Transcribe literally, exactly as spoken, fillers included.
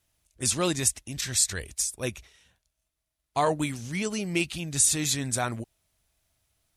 is really just interest rates. Like, are we really making decisions on